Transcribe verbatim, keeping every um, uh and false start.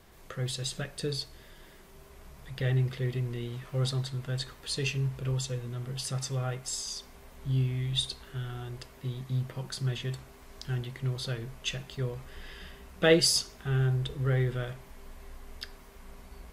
process vectors, again including the horizontal and vertical position, but also the number of satellites used and the epochs measured. And you can also check your base and rover